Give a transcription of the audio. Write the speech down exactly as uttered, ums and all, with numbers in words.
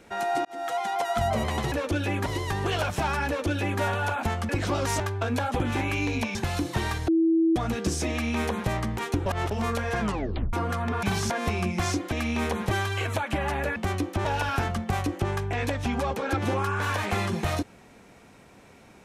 Will I find a believer? Getting closer, another lead. One to deceive. Over and on my knees. If I get it, and if you open up wide.